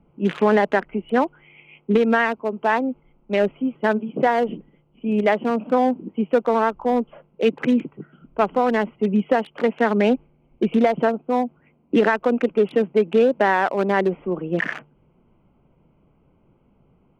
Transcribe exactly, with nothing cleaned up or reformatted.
ils font la percussion, les mains accompagnent, mais aussi c'est un visage. Si la chanson, si ce qu'on raconte est triste, parfois on a ce visage très fermé. Et si la chanson, il raconte quelque chose de gai, bah, on a le sourire.